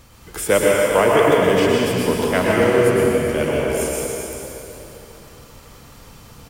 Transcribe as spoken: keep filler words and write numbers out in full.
Accept private commissions for cameos and medals.